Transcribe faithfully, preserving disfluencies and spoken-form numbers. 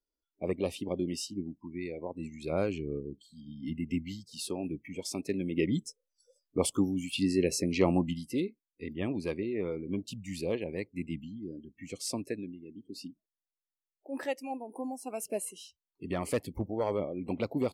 avec la fibre à domicile, vous pouvez avoir des usages euh, qui, et des débits qui sont de plusieurs centaines de mégabits. Lorsque vous utilisez la cinq G en mobilité, eh bien, vous avez euh, le même type d'usage avec des débits de plusieurs centaines de mégabits aussi. Concrètement, donc, comment ça va se passer ? Eh bien, en fait, pour pouvoir avoir, donc la couverture